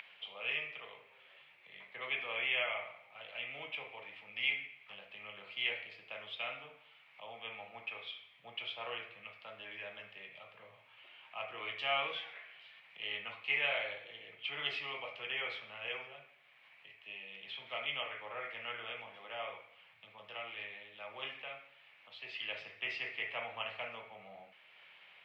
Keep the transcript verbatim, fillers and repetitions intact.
adentro. Eh, creo que todavía hay, hay mucho por difundir en las tecnologías que se están usando. Aún vemos muchos, muchos árboles que no están debidamente apro, aprovechados. Eh, nos queda, eh, yo creo que el silvopastoreo es una deuda, este, es un camino a recorrer que no lo hemos logrado encontrarle la vuelta. No sé si las especies que estamos manejando como